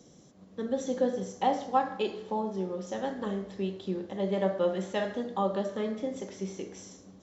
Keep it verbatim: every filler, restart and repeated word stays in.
number sequence is S one eight four zero seven nine three Q and date of birth is seventeen August nineteen sixty six